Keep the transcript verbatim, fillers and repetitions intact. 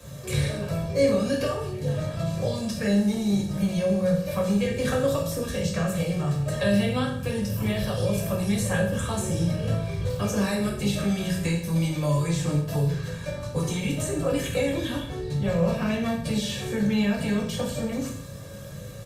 Ich wohne da. Und wenn meine, meine junge Familie mich noch besuchen kann, ist das Heimat. Äh, Heimat bedeutet für mich ein Ort, wo ich mir selber sein kann. Also Heimat ist für mich dort, wo mein Mann ist und wo, wo die Leute sind, die ich gerne habe. Ja, Heimat ist für mich auch die Ortschaft, die ich aufbaue.